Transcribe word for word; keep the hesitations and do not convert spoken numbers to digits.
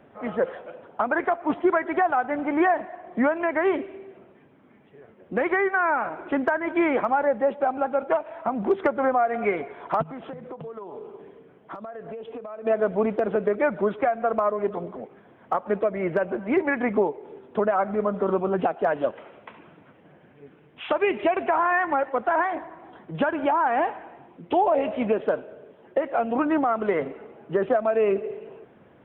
America पुष्टि बैठी क्या लादेन के लिए? यूएन में गई नहीं गई ना, चिंता नहीं की। हमारे देश पे हमला करते हम घुस कर तुम्हें मारेंगे। हाफिज सईद को बोलो हमारे देश के बारे में अगर बुरी तरह से देखे घुस के अंदर मारोगे तुमको। आपने तो अभी इजाजत दी मिलिट्री को, थोड़े आग भी बंद कर दो, बोले जाके आ जाओ। सभी जड़ कहाँ है मैं पता है? जड़ यहाँ है। दो है चीजें सर, एक अंदरूनी मामले जैसे हमारे